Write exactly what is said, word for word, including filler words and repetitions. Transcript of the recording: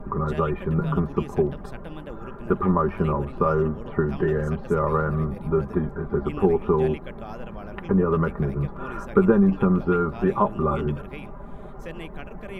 organisation that can support the promotion of, so through D M, C R M, the, the, the portal, any other mechanisms. But then in terms of the upload,